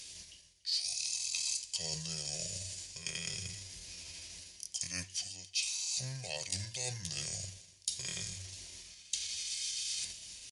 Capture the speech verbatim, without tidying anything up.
좋다네요. 네. 그래프가 참 아름답네요. 네.